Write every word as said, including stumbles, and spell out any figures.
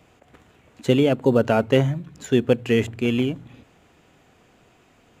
चलिए आपको बताते हैं स्वीपर टेस्ट के लिए।